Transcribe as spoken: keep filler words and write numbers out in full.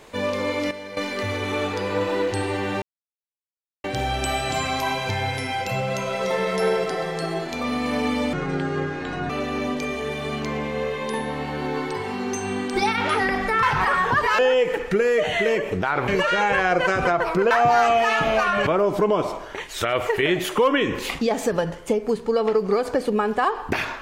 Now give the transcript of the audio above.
Plec, plec, plec, dar mâncarea artata plec. Vă rog frumos, să fiți cuminți. Ia să văd, ți-ai pus puloverul gros pe sub manta? Da.